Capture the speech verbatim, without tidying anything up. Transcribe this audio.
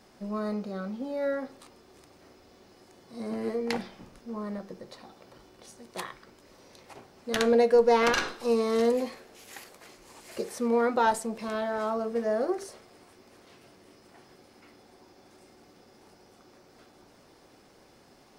one down here, and one up at the top, just like that. Now I'm going to go back and get some more embossing powder all over those.